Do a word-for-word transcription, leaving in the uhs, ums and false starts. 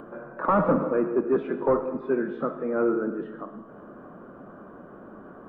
contemplate the district court considered something other than just common.